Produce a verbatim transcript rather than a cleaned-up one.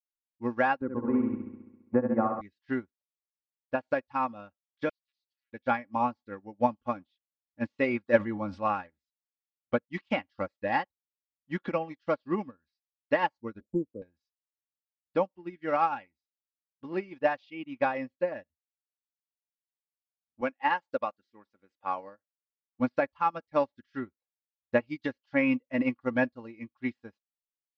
would rather believe than the obvious truth. That Saitama, just the giant monster with one punch, and saved everyone's lives. But you can't trust that. You could only trust rumors. That's where the truth is. Don't believe your eyes. Believe that shady guy instead. When asked about the source of his power, when Saitama tells the truth, that he just trained and incrementally increased his